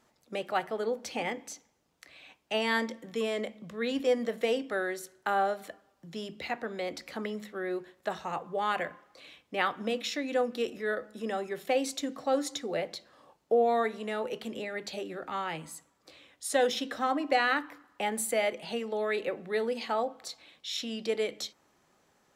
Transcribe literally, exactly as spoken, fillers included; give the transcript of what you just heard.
make like a little tent, and then breathe in the vapors of the peppermint coming through the hot water. Now, make sure you don't get your, you know, your face too close to it, or, you know, it can irritate your eyes. So she called me back and said, hey, Lori, it really helped. She did it